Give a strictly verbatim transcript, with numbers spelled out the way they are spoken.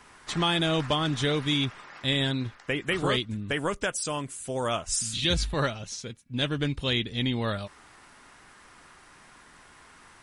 Chimino, Bon Jovi, and they they Creighton. wrote they wrote that song for us, just for us. It's never been played anywhere else.